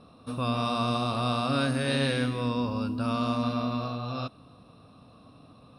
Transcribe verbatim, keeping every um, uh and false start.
है वो दा